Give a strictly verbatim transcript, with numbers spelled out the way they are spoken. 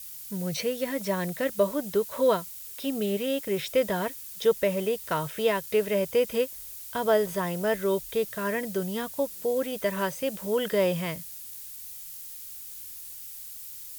मुझे यह जानकर बहुत दुख हुआ कि मेरे एक रिश्तेदार जो पहले काफी एक्टिव रहते थे, अब अल्जाइमर रोग के कारण दुनिया को पूरी तरह से भूल गए हैं।